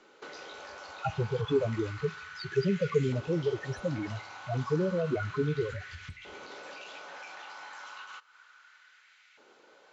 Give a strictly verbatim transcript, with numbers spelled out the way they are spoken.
A temperatura ambiente si presenta come una polvere cristallina da un colore a bianco nivore.